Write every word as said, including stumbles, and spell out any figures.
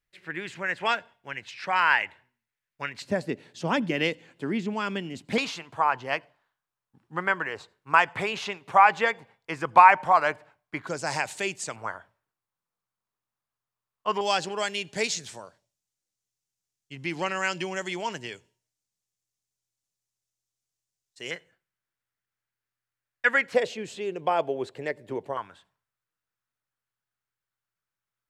It's produced when it's what? When it's tried, when it's tested. So I get it. The reason why I'm in this patient project, remember this, my patient project is a byproduct because I have faith somewhere. Otherwise, what do I need patience for? You'd be running around doing whatever you want to do. See it? Every test you see in the Bible was connected to a promise.